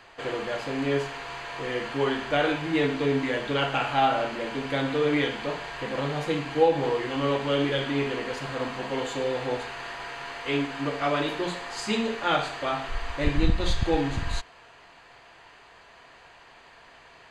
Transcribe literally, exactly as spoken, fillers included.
que lo que hacen es eh, cortar el viento, enviarte una tajada, enviarte un canto de viento, que por eso se hace incómodo y uno no lo puede mirar bien y tiene que cerrar un poco los ojos. En los abanicos sin aspa, el viento es constante.